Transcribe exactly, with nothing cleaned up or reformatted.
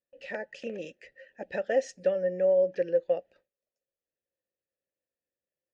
cas cliniques apparaissent dans le nord de l'Europe.